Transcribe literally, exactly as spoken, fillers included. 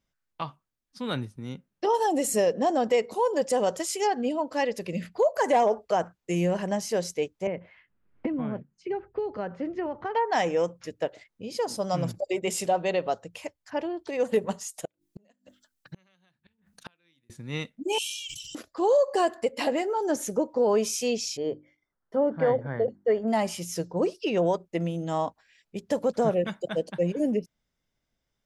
あ、そうなんですね。そうなんです。なので、今度じゃあ私が日本帰るときに福岡で会おうかっていう話をしていて、でもはい。私が福岡は全然わからないよって言ったら、いいじゃん、そんなの二うん。人で調べればってけ軽く言われました。軽いですね。ね、福岡って食べ物すごく美味しいし、東京ほどはいはい。人いないし、すごいよってみんな行ったことある人たちがいるんです。